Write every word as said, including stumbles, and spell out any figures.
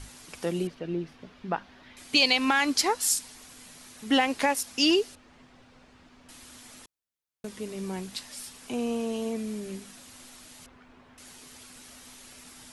Listo, listo, listo. Va. Tiene manchas blancas y... No tiene manchas. Eh...